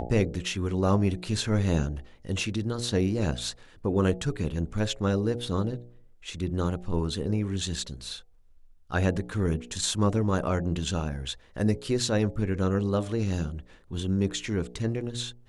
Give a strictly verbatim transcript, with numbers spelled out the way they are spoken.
begged that she would allow me to kiss her hand, and she did not say yes, but when I took it and pressed my lips on it, she did not oppose any resistance. I had the courage to smother my ardent desires, and the kiss I imprinted on her lovely hand was a mixture of tenderness